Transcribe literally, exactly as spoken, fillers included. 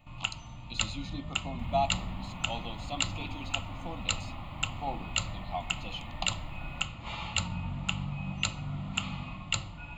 This is usually performed backwards, although some skaters have performed this forwards in competition.